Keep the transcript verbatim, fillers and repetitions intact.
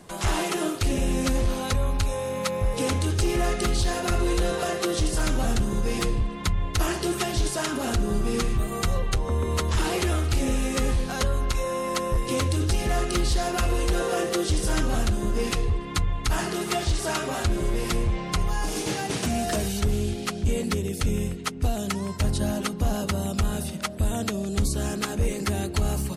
I don't care, I don't care. Que tu tira tu chava bueno parto ci sangue nube. Parto fece sangue nube. I don't care, I don't care. Que tu tira tu chava bueno parto ci sangue nube. Parto fece sangue nube. Ikariwe yendere fe pano pachalo baba mafia pano no sana benga kwafa